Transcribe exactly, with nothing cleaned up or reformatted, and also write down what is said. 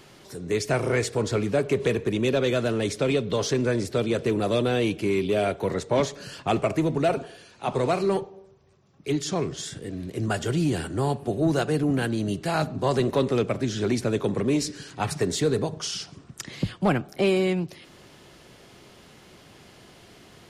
d'esta responsabilitat que per primera vegada en la història, dos-cents anys d'història, té una dona i que li ha correspost al Partit Popular aprovar-lo ells sols, en, en majoria. No ha pogut haver unanimitat, vot en contra del Partit Socialista de Compromís, abstenció de Vox. Bueno, eh...